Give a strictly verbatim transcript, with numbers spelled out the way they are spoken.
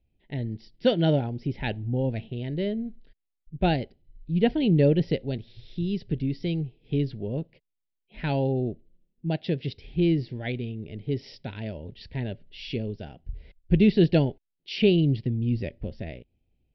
And certain other albums he's had more of a hand in, but you definitely notice it when he's producing his work, how much of just his writing and his style just kind of shows up. Producers don't change the music per se.